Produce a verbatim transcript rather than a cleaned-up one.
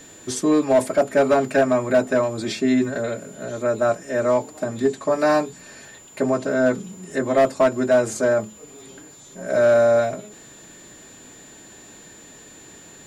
اصول موافقت کردند که ماموریت آموزشی را در عراق تمدید کنند که عبارت خواهد بود از